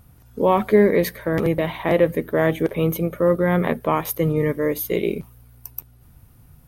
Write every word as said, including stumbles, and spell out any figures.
Walker is currently the head of the graduate painting program at Boston University.